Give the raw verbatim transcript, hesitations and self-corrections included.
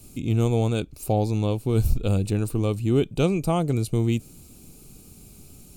you know, the one that falls in love with uh, Jennifer Love Hewitt, doesn't talk in this movie.